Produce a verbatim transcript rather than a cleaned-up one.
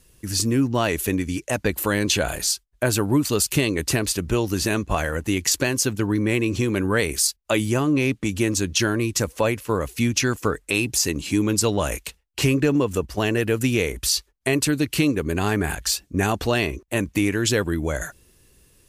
Breathes new life into the epic franchise. As a ruthless king attempts to build his empire at the expense of the remaining human race, a young ape begins a journey to fight for a future for apes and humans alike. Kingdom of the Planet of the Apes. Enter the kingdom in IMAX, now playing, and theaters everywhere.